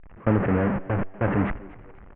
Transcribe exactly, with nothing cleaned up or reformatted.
Cuando tengan la atención.